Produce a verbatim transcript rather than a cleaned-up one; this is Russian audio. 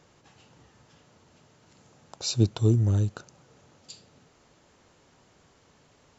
святой майк